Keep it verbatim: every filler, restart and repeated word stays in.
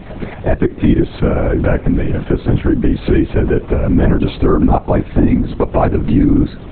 Epictetus, uh, back in the fifth century B C, said that uh, men are disturbed not by things, but by the views